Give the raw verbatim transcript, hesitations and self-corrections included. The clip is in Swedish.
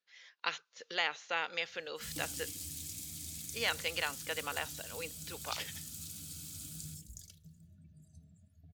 att läsa med förnuft, att egentligen granska det man läser och inte tro på allt.